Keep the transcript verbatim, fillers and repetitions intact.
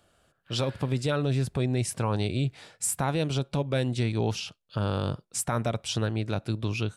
że odpowiedzialność jest po innej stronie i stawiam, że to będzie już standard przynajmniej dla tych dużych